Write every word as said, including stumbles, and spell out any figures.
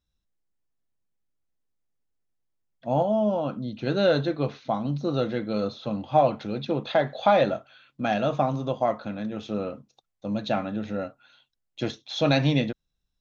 哦，你觉得这个房子的这个损耗折旧太快了，买了房子的话，可能就是怎么讲呢？就是就是说难听一点。